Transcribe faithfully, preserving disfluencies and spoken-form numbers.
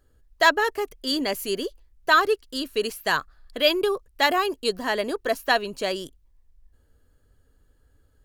తబాఖత్ ఇ నసీరీ, తారిఖ్ ఇ ఫిరిష్తా రెండూ తరైన్ యుద్ధాలను ప్రస్తావించాయి.